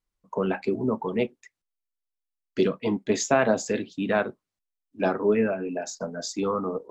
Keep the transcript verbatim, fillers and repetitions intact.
con las que uno conecte. Pero empezar a hacer girar la rueda de la sanación o